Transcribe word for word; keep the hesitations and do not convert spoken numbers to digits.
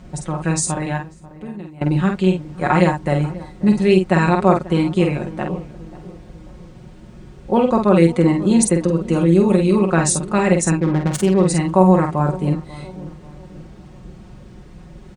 Professoria Pynnöniemi haki ja ajatteli, nyt riittää raporttien kirjoittelu. Ulkopoliittinen instituutti oli juuri julkaissut kahdeksankymmentäsivuisen kohuraportin,